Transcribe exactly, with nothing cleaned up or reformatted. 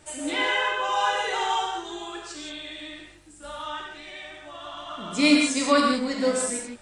День сегодня выдался